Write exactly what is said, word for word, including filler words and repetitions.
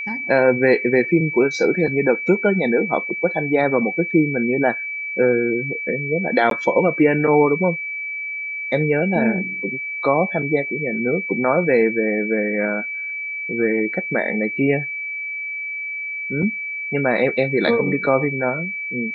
Ờ, về về phim của lịch sử thì hình như đợt trước đó nhà nước họ cũng có tham gia vào một cái phim mình như là ờ, em nhớ là Đào phở và piano đúng không? Em nhớ Ừ. là cũng có tham gia của nhà nước, cũng nói về về về ờ, về cách mạng này kia. Ừ. Nhưng mà em em thì lại không đi Ừ. coi phim đó. Ừ.